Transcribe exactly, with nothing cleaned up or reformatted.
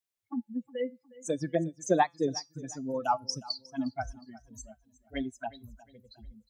So to have been selected for this award, that was such an impressive feat. Really special.